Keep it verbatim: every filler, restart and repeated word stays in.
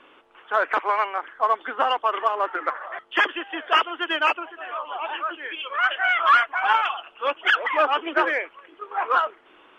Saklananlar. Adam kızlar aparır bağladığında. Kimsiz siz? Adınızı deyin, adınızı deyin. Adınızı deyin. Adınızı deyin.